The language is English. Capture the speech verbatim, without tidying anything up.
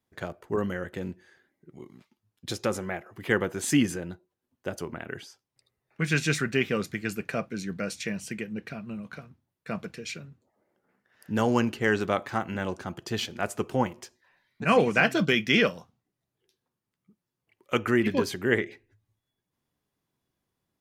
Cup. We're American. It just doesn't matter. We care about the season. That's what matters. Which is just ridiculous because the Cup is your best chance to get into continental com- competition. No one cares about continental competition. That's the point. No, that's a big deal. Agree People... to disagree.